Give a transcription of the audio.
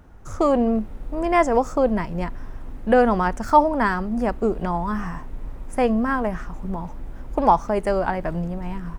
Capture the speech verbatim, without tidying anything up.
คืนไม่แน่ใจว่าคืนไหนเนี่ยเดินออกมาจะเข้าห้องน้ำเหยียบอึน้องอะค่ะเซ็งมากเลยค่ะคุณหมอคุณหมอเคยเจออะไรแบบนี้ไหมอะคะ